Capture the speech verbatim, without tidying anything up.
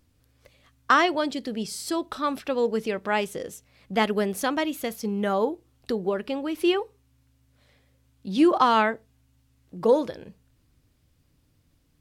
I want you to be so comfortable with your prices that when somebody says no to working with you, you are golden.